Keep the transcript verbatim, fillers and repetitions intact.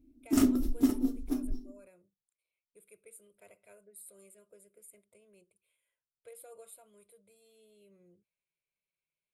Cara, uma coisa que falou de casa agora, eu fiquei pensando, cara, a casa dos sonhos é uma coisa que eu sempre tenho em mente. O pessoal gosta muito de